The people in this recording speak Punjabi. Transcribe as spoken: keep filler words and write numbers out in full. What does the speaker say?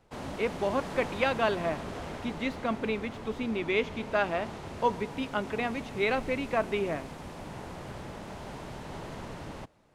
ਇਹ ਬਹੁਤ ਘਟੀਆ ਗੱਲ ਹੈ ਕਿ ਜਿਸ ਕੰਪਨੀ ਵਿੱਚ ਤੁਸੀਂ ਨਿਵੇਸ਼ ਕੀਤਾ ਹੈ ਉਹ ਵਿੱਤੀ ਅੰਕੜਿਆਂ ਵਿੱਚ ਹੇਰਾਫੇਰੀ ਕਰਦੀ ਹੈ।